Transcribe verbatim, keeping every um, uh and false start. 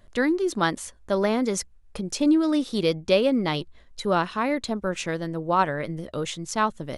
During these months, the land is continually heated day and night to a higher temperature than the water in the ocean south of it.